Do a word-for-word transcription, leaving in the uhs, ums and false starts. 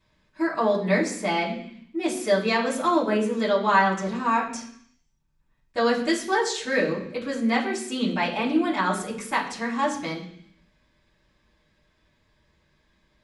Her old nurse said Miss Sylvia was always a little wild at heart. Though if this was true, it was never seen by anyone else except her husband.